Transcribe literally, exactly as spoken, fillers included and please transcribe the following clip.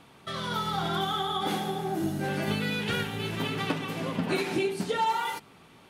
It keeps just